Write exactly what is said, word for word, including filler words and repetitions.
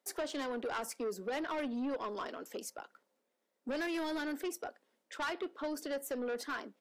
This question I want to ask you is, when are you online on Facebook? When are you online on Facebook? Try to post it at similar time.